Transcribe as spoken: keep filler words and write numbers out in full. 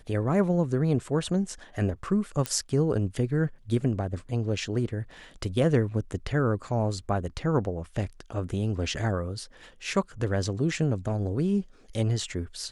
The arrival of the reinforcements and the proof of skill and vigor given by the English leader, together with the terror caused by the terrible effect of the English arrows, shook the resolution of Don Louis and his troops.